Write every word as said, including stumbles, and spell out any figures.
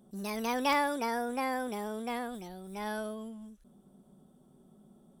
No, no, no, no, no, no, no, no, no.